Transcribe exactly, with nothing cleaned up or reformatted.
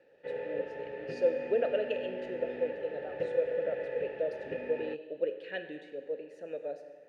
towards it. So we're not going to get into the whole thing about soy products, what it does to your body, or what it can do to your body. Some of us